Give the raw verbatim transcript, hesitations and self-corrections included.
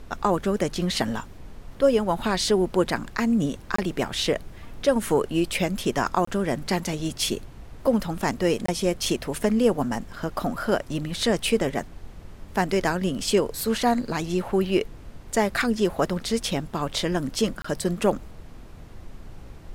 澳洲的精神了。多元文化事务部长安妮·阿里表示，政府与全体的澳洲人站在一起，共同反对那些企图分裂我们和恐吓移民社区的人。反对党领袖苏珊·莱伊呼吁，在抗议活动之前保持冷静和尊重。